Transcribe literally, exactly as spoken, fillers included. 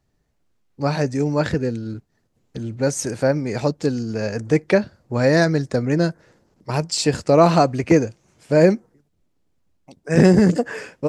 واحد يقوم واخد ال... البس فاهم، يحط ال- الدكة وهيعمل تمرينة محدش اخترعها قبل كده، فاهم.